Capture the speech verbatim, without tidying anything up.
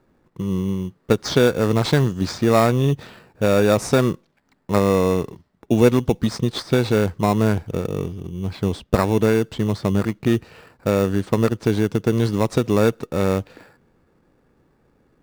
Petře, v našem vysílání já jsem uvedl po písničce, že máme našeho zpravodaje přímo z Ameriky. Vy v Americe žijete téměř dvacet let.